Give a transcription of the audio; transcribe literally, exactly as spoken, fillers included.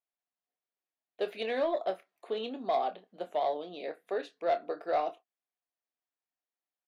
The funeral of Queen Maud the following year first brought Berggrav